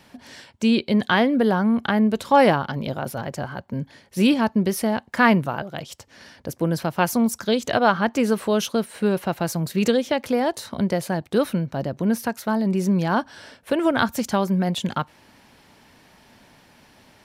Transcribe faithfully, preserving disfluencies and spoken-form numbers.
die in allen Belangen einen Betreuer an ihrer Seite hatten. Sie hatten bisher kein Wahlrecht. Das Bundesverfassungsgericht aber hat diese Vorschrift für verfassungswidrig erklärt und deshalb dürfen bei der Bundestagswahl in diesem Jahr fünfundachtzigtausend Menschen ab.